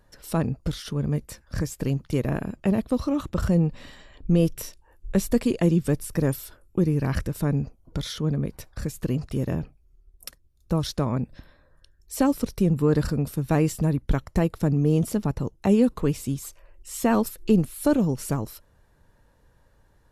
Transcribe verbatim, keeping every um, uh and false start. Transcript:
van persone met gestremthede. En ek wil graag begin met 'n stukkie uit die Wetskrif oor die regte van persone met gestremthede. Daar staan: selfverteenwoordiging verwys na die praktyk van mense wat hul eie kwessies self en vir hulself